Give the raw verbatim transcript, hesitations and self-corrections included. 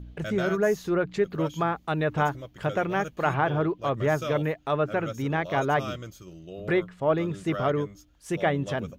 विद्यार्थीहरूलाई सुरक्षित रूपमा अन्यथा खतरनाक प्रहारहरू अभ्यास गर्ने अवसर दिनका लागि ब्रेक फलिङ सिपहरू सिकाइन्छन्।